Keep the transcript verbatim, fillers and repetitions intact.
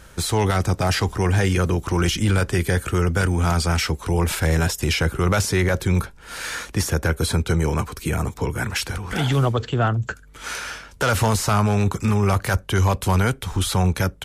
Szolgáltatásokról, helyi adókról és illetékekről, beruházásokról, fejlesztésekről beszélgetünk. Tisztelettel köszöntöm, jó napot kívánok, polgármester úr! Jó napot kívánok! Telefonszámunk nulla kettő hatvanöt huszonkettő